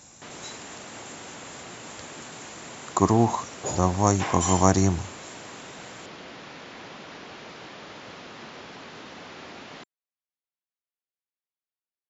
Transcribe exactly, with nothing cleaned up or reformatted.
круг давай поговорим